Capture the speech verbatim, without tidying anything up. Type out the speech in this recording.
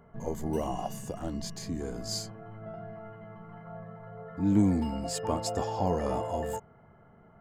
of wrath and tears. Looms but the horror of